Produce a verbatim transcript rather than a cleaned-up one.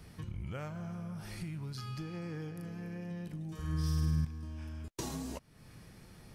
Now he was dead.